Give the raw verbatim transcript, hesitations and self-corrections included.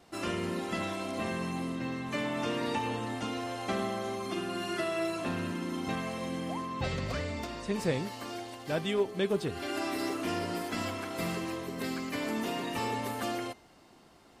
생생 라디오 매거진